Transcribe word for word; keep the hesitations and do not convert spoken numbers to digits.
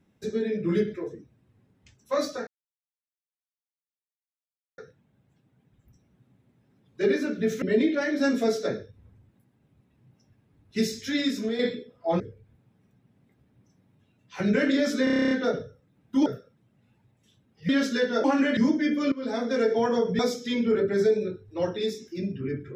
in Dulip Trophy. First time. There is a difference many times and first time. History is made on hundred years later, two years later, two hundred you people will have the record of the first team to represent Northeast in Dulip Trophy.